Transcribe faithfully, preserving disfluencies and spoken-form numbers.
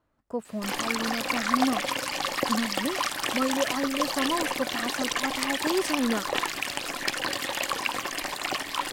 को phone call लिन चाहन्न किनभने मैले अहिलेसम्म उसको पार्सल पठाएकै छैन।